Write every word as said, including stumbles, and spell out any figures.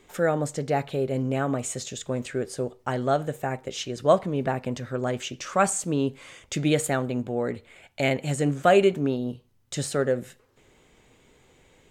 for almost a decade, and now my sister's going through it. So I love the fact that she has welcomed me back into her life. She trusts me to be a sounding board and has invited me to sort of